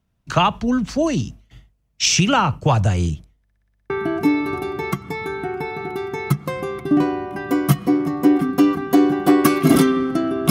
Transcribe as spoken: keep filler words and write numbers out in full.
capul foii și la coada ei.